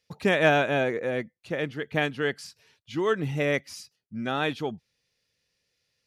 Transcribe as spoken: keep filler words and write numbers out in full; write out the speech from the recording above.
Ken, uh, uh, Kendrick, Kendricks, Jordan Hicks, Nigel